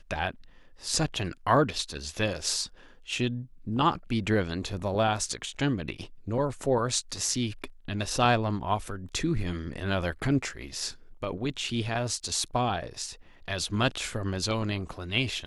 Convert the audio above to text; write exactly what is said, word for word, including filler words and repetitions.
that such an artist as this should not be driven to the last extremity, nor forced to seek an asylum offered to him in other countries, but which he has despised as much from his own inclination